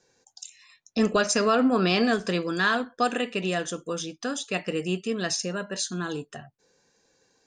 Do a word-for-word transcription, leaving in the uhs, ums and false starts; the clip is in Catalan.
En qualsevol moment el tribunal pot requerir als opositors que acreditin la seva personalitat.